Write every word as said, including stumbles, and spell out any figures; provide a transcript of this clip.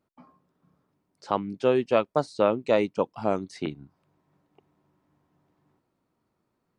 沉醉著不想繼續向前